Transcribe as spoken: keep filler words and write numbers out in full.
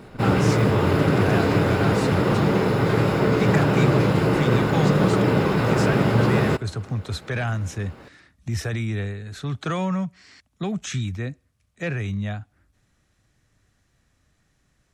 Appunto speranze di salire sul trono, lo uccide e regna